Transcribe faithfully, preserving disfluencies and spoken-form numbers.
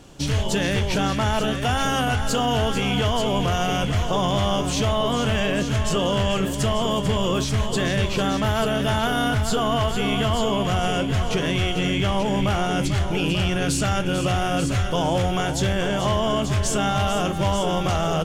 چه کمر قد تا قیامت آبشار زلف تا پشت، چه کمر قد تا قیامت کی قیامت میرسد بر قامت آن سر قامت.